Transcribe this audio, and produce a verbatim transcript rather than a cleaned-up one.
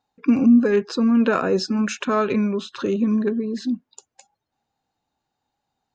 Umwälzungen der Eisen- und Stahlindustrie hingewiesen.